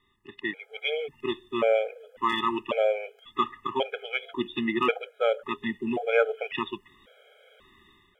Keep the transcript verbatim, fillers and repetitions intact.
през това е работа на страховете, които са мигранти, която ни помогна част от